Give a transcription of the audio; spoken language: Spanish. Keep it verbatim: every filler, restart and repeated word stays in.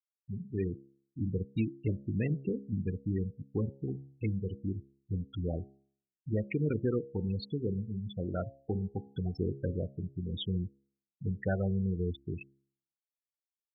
Puedes invertir en tu mente, invertir en tu cuerpo e invertir en tu alma. ¿Y a qué me refiero con esto? Bueno, vamos a hablar con un poquito más de detalle a continuación en cada uno de estos